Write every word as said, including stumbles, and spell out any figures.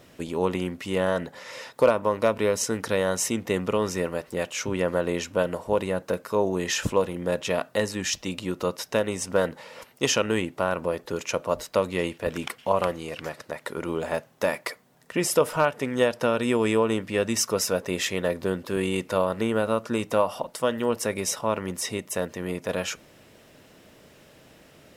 olimpián. Korábban Gabriel Sncrayan szintén bronzérmet nyert súlyemelésben, Henriette Kau és Florin Merja ezüstig jutott teniszben, és a női párbajtőr csapat tagjai pedig aranyérmeknek örülhettek. Christoph Harting nyerte a riói olimpia diszkoszvetésének döntőjét, a német atléta hatvannyolc egész harminchét centiméteres